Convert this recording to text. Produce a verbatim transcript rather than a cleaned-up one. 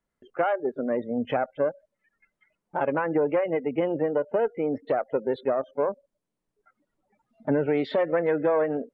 describe this amazing chapter. I remind you again, it begins in the thirteenth chapter of this Gospel. And as we said, when you go in